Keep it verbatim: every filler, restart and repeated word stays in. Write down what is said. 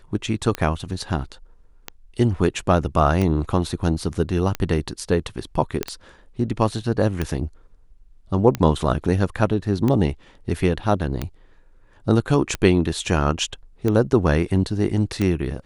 which he took out of his hat, in which, by the by, in consequence of the dilapidated state of his pockets, he deposited everything, and would most likely have carried his money if he had had any, and the coach being discharged, he led the way into the interior